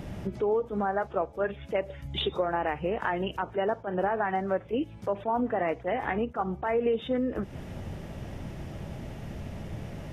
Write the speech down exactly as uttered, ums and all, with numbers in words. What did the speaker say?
तो तुम्हाला proper steps शिकवणार आहे आणि आपल्याला पंधरा गाण्यांवरती परफॉर्म करायचं आहे आणि कंपायलेशन